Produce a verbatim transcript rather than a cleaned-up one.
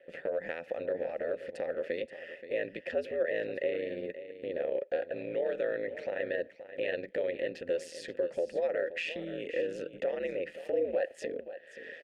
her half underwater photography. And because we were in a, you know, a northern climate and going into this super cold water, she is donning a full wetsuit.